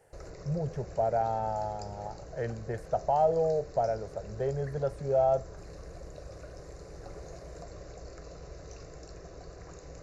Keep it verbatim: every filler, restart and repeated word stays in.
mucho para el destapado, para los andenes de la ciudad.